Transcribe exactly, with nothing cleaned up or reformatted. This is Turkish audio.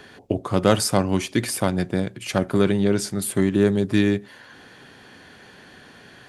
O kadar sarhoştu ki sahnede şarkıların yarısını söyleyemedi.